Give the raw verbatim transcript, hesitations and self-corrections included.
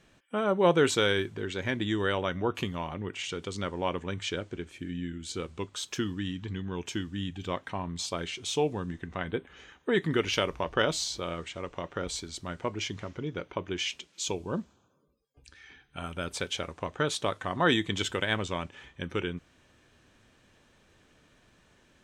Uh, well, there's a there's a handy U R L I'm working on, which uh, doesn't have a lot of links yet, but if you use uh, books to read, numeral to read dot com slash soulworm, you can find it. Or you can go to Shadowpaw Press. Uh, Shadowpaw Press is my publishing company that published Soulworm. Uh, that's at shadowpaw press dot com. Or you can just go to Amazon and put in